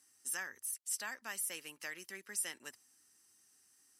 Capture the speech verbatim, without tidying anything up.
Desserts. Start by saving thirty-three percent with